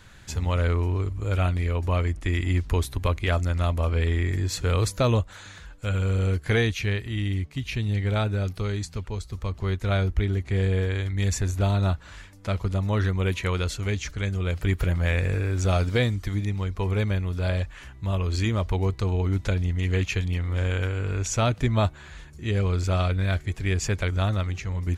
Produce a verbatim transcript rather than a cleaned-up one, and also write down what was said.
se moraju ranije obaviti i postupak javne nabave i sve ostalo. E, kreće i kićenje grada, ali to je isto postupak koji traje otprilike mjesec dana, tako da možemo reći evo da su već krenule pripreme za advent. Vidimo i po vremenu da je malo zima, pogotovo u jutarnjim i večernjim e, satima, i evo za nekakvih tridesetak dana mi ćemo biti